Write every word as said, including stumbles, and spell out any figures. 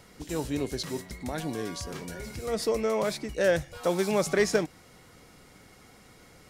Porque eu vi no Facebook tipo, mais de um mês, né? A gente lançou, não, acho que, é, talvez umas três semanas.